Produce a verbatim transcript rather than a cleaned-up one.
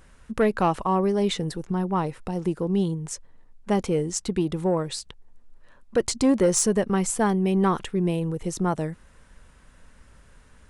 break off all relations with my wife by legal means, that is, to be divorced, but to do this so that my son may not remain with his mother.